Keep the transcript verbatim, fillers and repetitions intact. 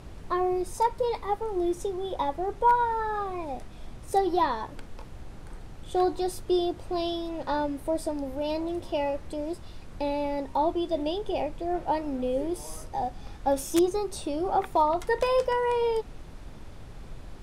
our second ever Lucy we ever bought. So yeah, she'll just be playing um, for some random characters, and I'll be the main character on news uh, of season two of Fall of the Bakery.